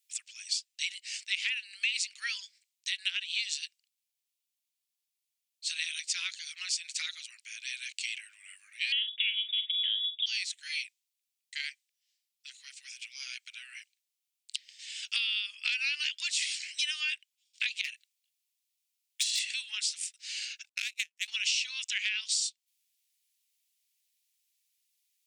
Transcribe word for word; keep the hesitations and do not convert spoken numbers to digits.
with their place. They did, they had an amazing grill, didn't know how to use it. So they had like tacos. I'm not saying the tacos weren't bad. They had that catered or whatever. Yeah, place great. Okay, not quite Fourth of July, but all right. Uh, and I like what you know what I get it. Who wants to? I get, they want to show off their house.